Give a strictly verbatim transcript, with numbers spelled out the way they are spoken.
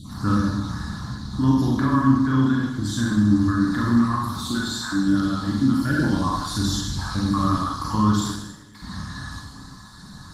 The local government buildings and for government offices and uh, even the federal offices have uh, closed